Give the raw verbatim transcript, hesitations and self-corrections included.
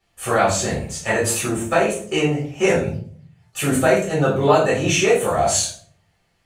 for our sins. And it's through faith in him, through faith in the blood that he shed for us,